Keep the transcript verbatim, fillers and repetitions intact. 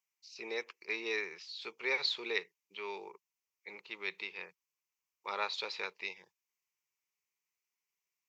सिनेत ये सुप्रिया सुले जो इनकी बेटी है, महाराष्ट्र से आती हैं।